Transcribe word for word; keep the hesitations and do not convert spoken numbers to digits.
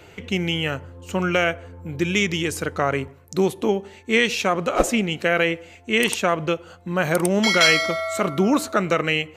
ਯਕੀਨੀ ਆ। ਸੁਣ ਲੈ ਦਿੱਲੀ ਦੀ ਇਹ ਸਰਕਾਰੀ। ਦੋਸਤੋ ਇਹ ਸ਼ਬਦ ਅਸੀਂ ਨਹੀਂ ਕਹਿ ਰਹੇ, ਇਹ ਸ਼ਬਦ ਮਹਿਰੂਮ ਗਾਇਕ ਸਰਦੂਲ ਸਿਕੰਦਰ ਨੇ